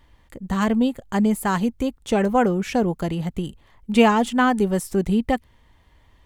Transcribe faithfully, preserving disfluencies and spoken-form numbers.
ધાર્મિક અને સાહિત્યિક ચળવળો શરૂ કરી હતી, જે આજના દિવસ સુધી ટકી